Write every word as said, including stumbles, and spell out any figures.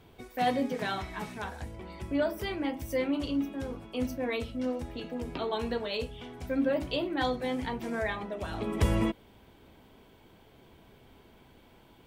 further develop our product. We also met so many insp inspirational people along the way, from both in Melbourne and from around the world.